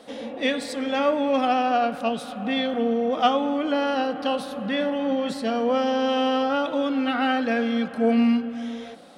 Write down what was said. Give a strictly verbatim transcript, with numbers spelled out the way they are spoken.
اصلوها فاصبروا أو لا تصبروا سواء عليكم